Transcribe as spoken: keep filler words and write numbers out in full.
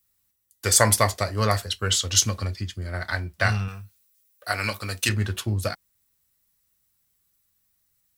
there's some stuff that your life experiences are just not going to teach me, and, and that, mm. and are not going to give me the tools that